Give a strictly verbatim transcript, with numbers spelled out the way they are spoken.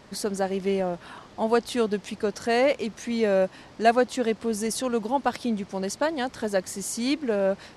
Nous sommes arrivés euh, en voiture depuis Cauterets et puis euh, la voiture est posée sur le grand parking du Pont d'Espagne, hein, très accessible, euh,